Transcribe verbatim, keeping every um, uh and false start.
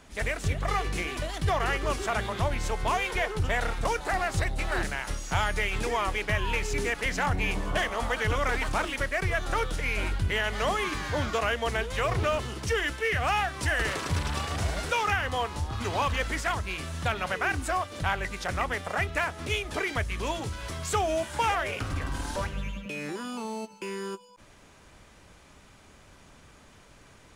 Tenersi pronti! Doraemon sarà con noi su Boing per tutta la settimana! Ha dei nuovi bellissimi episodi e non vede l'ora di farli vedere a tutti! E a noi un Doraemon al giorno ci piace! Doraemon! Nuovi episodi! Dal nove marzo alle diciannove e trenta in Prima tivù su Boing!